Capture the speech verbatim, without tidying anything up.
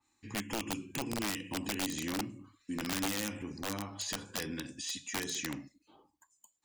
plutôt de tourner en dérision une manière de voir certaines situations.